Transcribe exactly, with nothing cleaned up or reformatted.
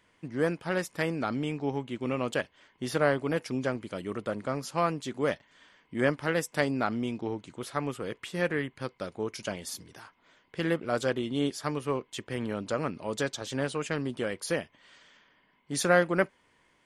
유엔 팔레스타인 난민구호기구는 어제 이스라엘군의 중장비가 요르단강 서안지구에 유엔 팔레스타인 난민구호기구 사무소에 피해를 입혔다고 주장했습니다. 필립 라자리니 사무소 집행위원장은 어제 자신의 소셜미디어 X에 이스라엘군의